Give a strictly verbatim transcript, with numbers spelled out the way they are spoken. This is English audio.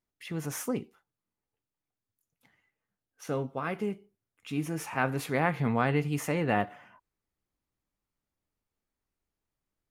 she was asleep. So why did Jesus have this reaction? Why did he say that?